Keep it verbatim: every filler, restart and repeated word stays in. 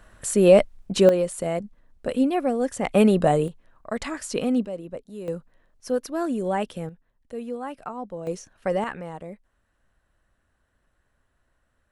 "See it," Julius said, "but he never looks at anybody, or talks to anybody but you, so it's well you like him, though you like all boys, for that matter."